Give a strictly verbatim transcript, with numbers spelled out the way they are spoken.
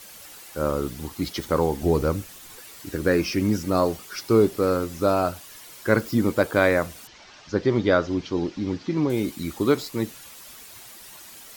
две тысячи второго года. И тогда я еще не знал, что это за картина такая. Затем я озвучивал и мультфильмы, и художественные